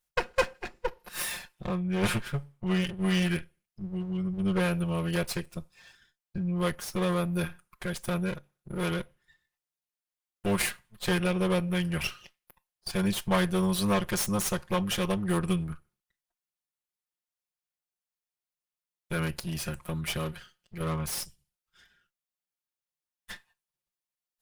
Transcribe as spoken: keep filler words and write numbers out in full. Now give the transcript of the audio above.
Anlıyorum. bu, bu iyiydi. Bunu, bunu beğendim abi gerçekten. Şimdi bak sıra bende. Birkaç tane böyle boş şeyler de benden gör. Sen hiç maydanozun arkasına saklanmış adam gördün mü? Demek ki iyi saklanmış abi. Göremezsin.